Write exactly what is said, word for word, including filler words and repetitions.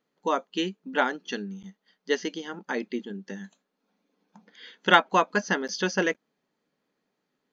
आपको आपकी ब्रांच चुननी है, जैसे कि हम आईटी चुनते हैं। फिर आपको आपका सेमेस्टर सेलेक्ट